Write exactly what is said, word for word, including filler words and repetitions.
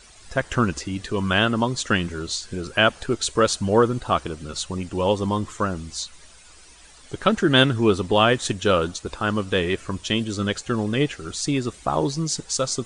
Taciturnity to a man among strangers, it is apt to express more than talkativeness when he dwells among friends. The countryman who is obliged to judge the time of day from changes in external nature sees a thousand successive